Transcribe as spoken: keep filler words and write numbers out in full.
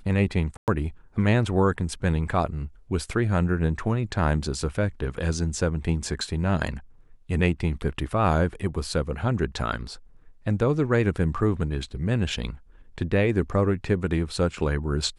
In eighteen forty, a man's work in spinning cotton was three hundred twenty times as effective as in seventeen sixty-nine. In eighteen fifty-five, it was seven hundred times. And though the rate of improvement is diminishing, today the productivity of such labor is